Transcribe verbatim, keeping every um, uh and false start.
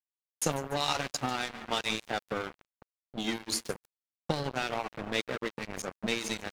It's a lot of time, money, effort used to pull that off and make everything as amazing as